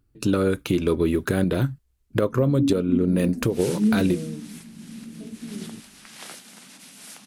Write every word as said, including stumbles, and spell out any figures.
loyo ki lobo Uganda dok romo jolo nen tuko alip